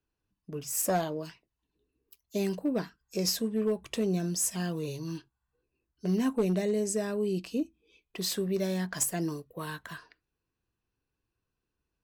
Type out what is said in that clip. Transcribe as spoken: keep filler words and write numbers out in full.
buli ssaawa. Enkuba esuubirwa okutonnya mu ssaawa emu. Mu nnaku endala eza wiiki tusuubirayo akasana okwaka.